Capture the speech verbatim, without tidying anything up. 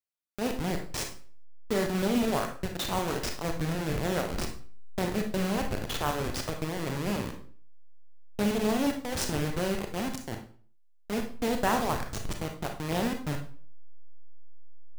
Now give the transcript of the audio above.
Eight minutes. There is no more if the showers of Norman oils, than if the northern showers of Norman rain. When the Norman horsemen rode against them, they pulled battle axes and cut men and